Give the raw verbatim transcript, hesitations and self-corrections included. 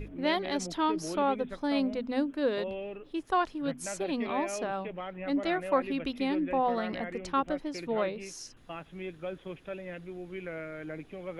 Then, as Tom saw the playing did no good, he thought he would sing also, and therefore he began bawling at the top of his voice.